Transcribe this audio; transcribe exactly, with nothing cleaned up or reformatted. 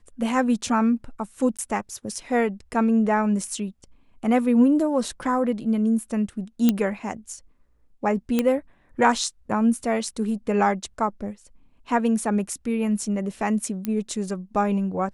The heavy tramp of footsteps was heard coming down the street, and every window was crowded in an instant with eager heads, while Peter rushed downstairs to hit the large coppers, having some experience in the defensive virtues of boiling water.